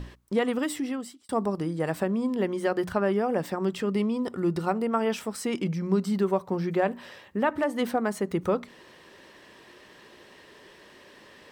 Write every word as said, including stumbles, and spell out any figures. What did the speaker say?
Il y a les vrais sujets aussi qui sont abordés. Il y a la famine, la misère des travailleurs, la fermeture des mines, le drame des mariages forcés et du maudit devoir conjugal, la place des femmes à cette époque.